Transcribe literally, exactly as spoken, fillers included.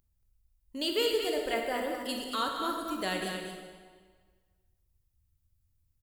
నివేదికల ప్రకారం ఇది ఆత్మాహుతి దాడి.